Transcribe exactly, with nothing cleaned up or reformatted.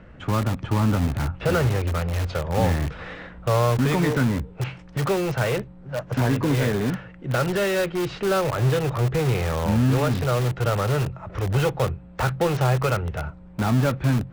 좋아다, 좋아한답니다. 편한 이야기 많이 하죠. 네. 어, 육공일사님. 육공사일? 아, 육공사일. 남자 이야기 신랑 완전 광팬이에요. 음. 용환씨 나오는 드라마는 앞으로 무조건 닭본사 할 거랍니다. 남자 편